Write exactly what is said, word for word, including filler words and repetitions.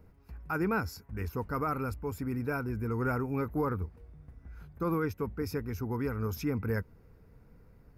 además de socavar las posibilidades de lograr un acuerdo. Todo esto pese a que su gobierno siempre ha